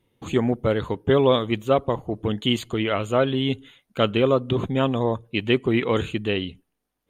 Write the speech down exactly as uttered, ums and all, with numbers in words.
Дух йому перехопило від запаху понтійської азалії, кадила духмяного і дикої орхідеї.